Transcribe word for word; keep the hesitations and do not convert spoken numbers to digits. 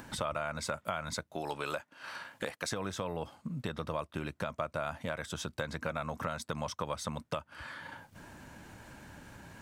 saada äänensä, äänensä kuuluville. Ehkä se olisi ollut tietyllä tavalla tyylikkäämpää tämä järjestys, että ensin käydään Ukraina sitten Moskovassa, mutta